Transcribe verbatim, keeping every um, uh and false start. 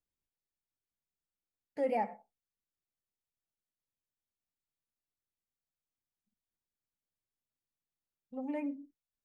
Tươi đẹp. Lung linh.